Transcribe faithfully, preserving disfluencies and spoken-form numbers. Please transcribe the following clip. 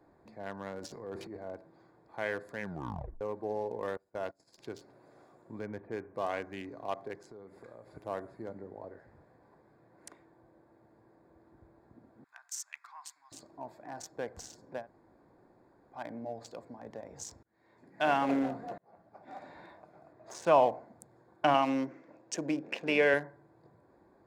cameras, or if you had higher frame rate available, or if that's just limited by the optics of uh, photography underwater. That's a cosmos of aspects that occupy most of my days. Um, so, um, to be clear,